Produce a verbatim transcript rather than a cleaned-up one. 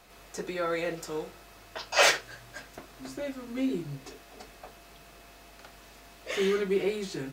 To be Oriental. What does that even mean? So you want to be Asian?